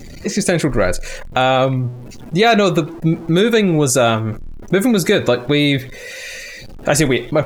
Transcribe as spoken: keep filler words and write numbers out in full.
existential dread. Um, yeah, no, the moving was um, moving was good. Like we, I say we, my,